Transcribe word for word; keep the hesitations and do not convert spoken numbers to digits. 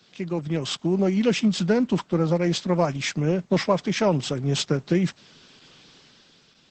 takiego wniosku. No ilość incydentów, które zarejestrowaliśmy, no szła w tysiące niestety.